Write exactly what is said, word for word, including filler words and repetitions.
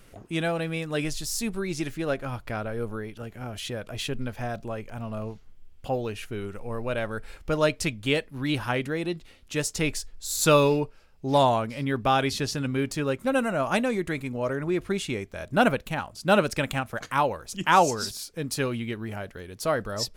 You know what I mean? Like, it's just super easy to feel like, oh God, I overate. Like, oh shit, I shouldn't have had, like, I don't know, Polish food or whatever. But like, to get rehydrated just takes so long, and your body's just in a mood to like, no, no, no, no. I know you're drinking water, and we appreciate that. None of it counts. None of it's going to count for hours, yes. hours until you get rehydrated. Sorry, bro.